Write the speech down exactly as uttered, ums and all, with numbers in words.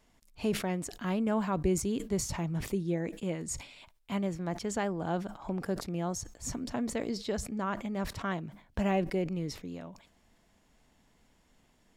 Hey friends, I know how busy this time of the year is. And as much as I love home-cooked meals, sometimes there is just not enough time. But I have good news for you.